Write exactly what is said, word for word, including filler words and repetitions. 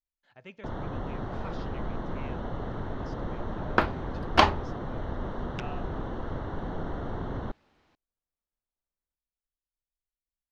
I think there's probably a cautionary tale in the story of